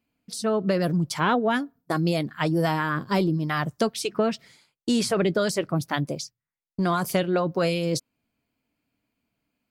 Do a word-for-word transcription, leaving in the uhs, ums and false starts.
beber mucha agua, también ayuda a eliminar tóxicos y sobre todo ser constantes. No hacerlo pues